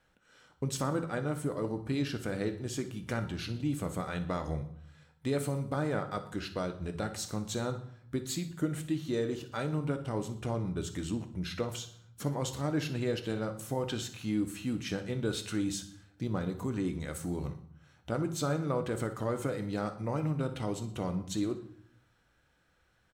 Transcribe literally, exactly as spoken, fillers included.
Und zwar mit einer für europäische Verhältnisse gigantischen Liefervereinbarung. Der von Bayer abgespaltene DAX-Konzern bezieht künftig jährlich hunderttausend Tonnen des gesuchten Stoffs vom australischen Hersteller Fortescue Future Industries, wie meine Kollegen erfuhren. Damit seien laut der Verkäufer im Jahr neunhunderttausend Tonnen C O zwei